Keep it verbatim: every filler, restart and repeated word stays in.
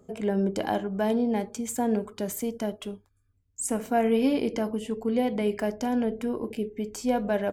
kilomita arobaini na tisa nukta sita tu. Safari hii itakuchukulia dakika tano tu ukipitia barabara